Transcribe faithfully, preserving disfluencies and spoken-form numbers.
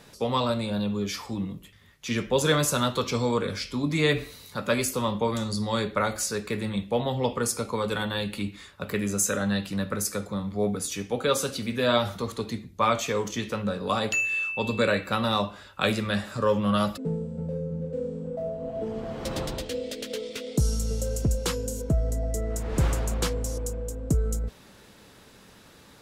spomalený a nebudeš chudnúť. Čiže pozrieme sa na to, čo hovoria štúdie a takisto vám poviem z mojej praxe, kedy mi pomohlo preskakovať raňajky a kedy zase raňajky nepreskakujem vôbec. Čiže pokiaľ sa ti videá tohto typu páčia, určite tam daj like, odoberaj kanál a ideme rovno na to.